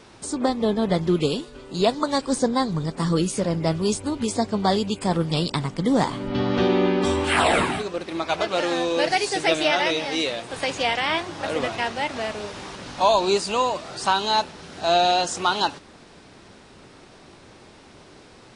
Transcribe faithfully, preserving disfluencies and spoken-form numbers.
Subandono dan Dude yang mengaku senang mengetahui Shiren dan Wisnu bisa kembali dikaruniai anak kedua. Aku baru terima kabar baru, baru tadi selesai siaran ya? Iya. Selesai siaran, pas dapat kabar baru. Oh, Wisnu sangat uh, semangat.